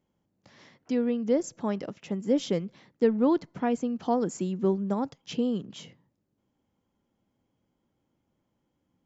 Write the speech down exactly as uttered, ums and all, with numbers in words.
During this point of transition, the road pricing policy will not change.